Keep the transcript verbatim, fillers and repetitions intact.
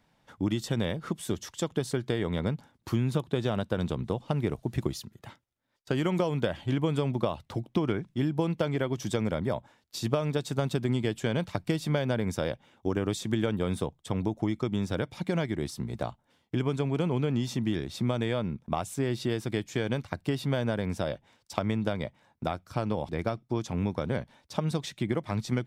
우리 체내에 흡수, 축적됐을 때의 영향은 분석되지 않았다는 점도 한계로 꼽히고 있습니다. 자, 이런 가운데 일본 정부가 독도를 일본 땅이라고 주장을 하며 지방자치단체 등이 개최하는 다케시마의 날 행사에 올해로 십일 년 연속 정부 고위급 인사를 파견하기로 했습니다. 일본 정부는 오는 이십일 시마네현 마스에시에서 개최하는 다케시마의 날 행사에 자민당의 나카노 내각부 정무관을 참석시키기로 방침을